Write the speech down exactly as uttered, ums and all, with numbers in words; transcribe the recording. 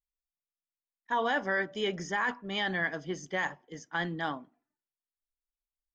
However, the exact manner of his death is unknown.